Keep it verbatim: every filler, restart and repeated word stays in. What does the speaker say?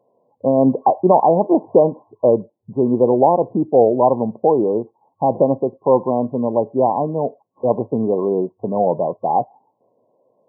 And, you know, I have this sense, uh, Jamie, that a lot of people, a lot of employers have benefits programs and they're like, yeah, I know everything there is to know about that.